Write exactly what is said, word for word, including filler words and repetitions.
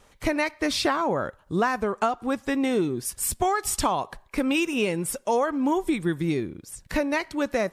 Connect the Shower, lather up with the news, sports talk, comedians, or movie reviews. Connect with that